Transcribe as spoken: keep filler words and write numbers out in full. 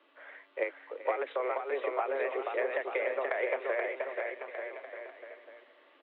Eh, ¿Cuáles son las principales deficiencias que hay que hacer?